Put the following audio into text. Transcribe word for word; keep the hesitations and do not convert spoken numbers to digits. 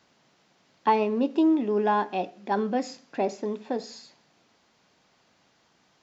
I am meeting Lulah at Gambas Crescent first